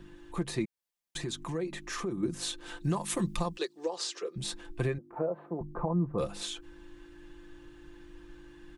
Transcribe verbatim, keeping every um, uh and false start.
Socrates his great truths not from public rostrums, but in personal converse.